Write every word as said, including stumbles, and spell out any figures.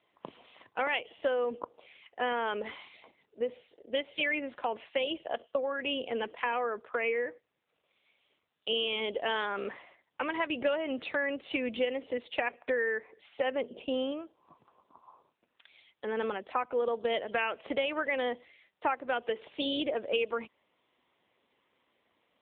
All right, so um, this this series is called Faith, Authority, and the Power of Prayer. And um, I'm going to have you go ahead and turn to Genesis chapter seventeen. And then I'm going to talk a little bit about, today we're going to talk about the seed of Abraham.